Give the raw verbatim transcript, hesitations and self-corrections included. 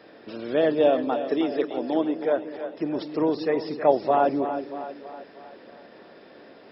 velha matriz econômica que nos trouxe a esse calvário